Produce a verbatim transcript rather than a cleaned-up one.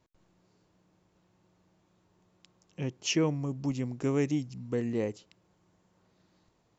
о чем мы будем говорить блядь